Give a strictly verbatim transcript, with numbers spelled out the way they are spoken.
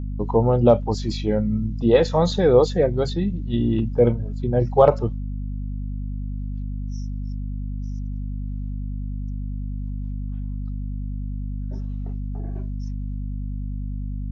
quedó como en la posición diez, once, doce, algo así, y terminó al final cuarto.